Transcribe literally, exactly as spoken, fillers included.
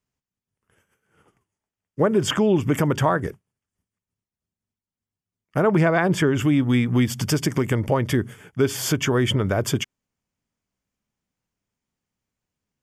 When did schools become a target? I know we have answers. We we we statistically can point to this situation and that situation.